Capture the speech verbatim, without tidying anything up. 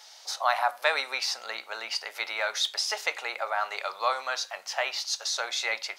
I have very recently released a video specifically around the aromas and tastes associated